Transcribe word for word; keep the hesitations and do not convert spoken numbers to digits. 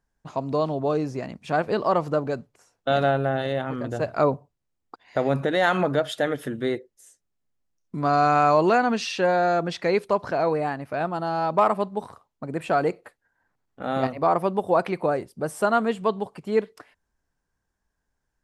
حمضان وبايظ، يعني مش عارف ايه القرف ده بجد. لا لا يعني لا، ايه يا ده عم كان ده؟ سيء قوي. طب وانت ليه يا عم ما تجربش تعمل في البيت؟ ما والله انا مش مش كيف طبخ قوي يعني، فاهم؟ انا بعرف اطبخ ما اكدبش عليك. يعني اه. بعرف اطبخ واكلي كويس، بس انا مش بطبخ كتير.